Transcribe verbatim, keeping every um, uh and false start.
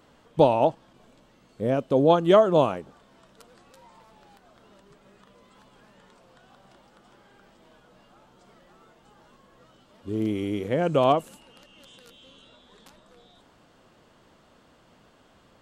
Ball at the one-yard line. The handoff